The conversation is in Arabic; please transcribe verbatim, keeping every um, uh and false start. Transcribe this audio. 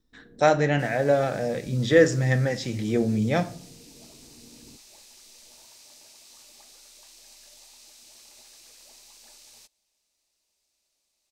قادرا على إنجاز مهماته اليومية